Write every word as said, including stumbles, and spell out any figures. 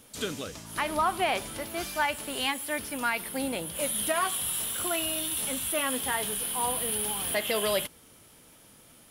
Instantly. I love it. This is like the answer to my cleaning. It dusts, cleans, and sanitizes all in one. I feel really